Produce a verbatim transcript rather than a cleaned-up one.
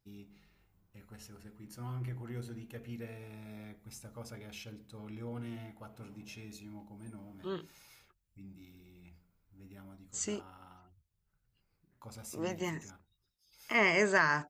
e queste cose qui. Sono anche curioso di capire questa cosa che ha scelto Leone quattordicesimo come nome, Mm, quindi vediamo di sì, cosa, cosa vediamo. significa. Eh, esatto.